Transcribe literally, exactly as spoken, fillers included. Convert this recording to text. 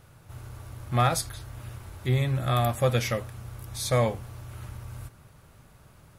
masks in uh, Photoshop. So